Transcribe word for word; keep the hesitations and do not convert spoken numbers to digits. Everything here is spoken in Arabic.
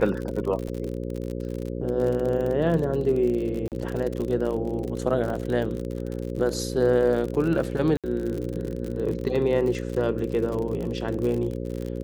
كلفتك قد وقت؟ آه يعني عندي امتحانات وكده وبتفرج على افلام. بس آه كل الافلام اللي قدامي يعني شفتها قبل كده ويعني مش عجباني.